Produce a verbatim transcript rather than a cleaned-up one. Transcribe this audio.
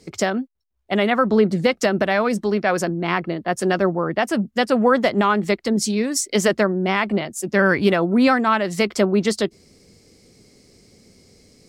victim. And I never believed victim, but I always believed I was a magnet. That's another word. That's a that's a word that non-victims use, is that they're magnets. They're, you know, we are not a victim. We just